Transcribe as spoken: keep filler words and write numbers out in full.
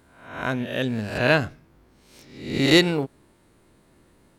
عن علم الآلام.